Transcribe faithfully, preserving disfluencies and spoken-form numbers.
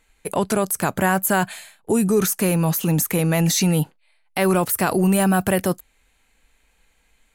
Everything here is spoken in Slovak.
otrocká práca ujgurskej moslimskej menšiny. Európska únia má preto